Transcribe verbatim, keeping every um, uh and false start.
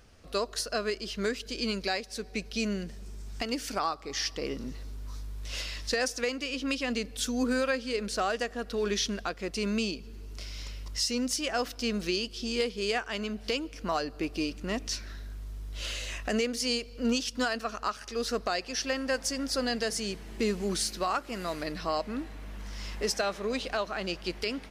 Paradox, aber ich möchte Ihnen gleich zu Beginn eine Frage stellen. Zuerst wende ich mich an die Zuhörer hier im Saal der Katholischen Akademie. Sind Sie auf dem Weg hierher einem Denkmal begegnet, an dem Sie nicht nur einfach achtlos vorbeigeschlendert sind, sondern das Sie bewusst wahrgenommen haben? Es darf ruhig auch eine Gedenk